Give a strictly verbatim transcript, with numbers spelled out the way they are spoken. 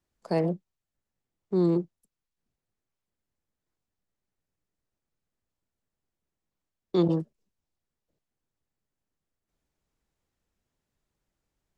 اوكي. امم. امم.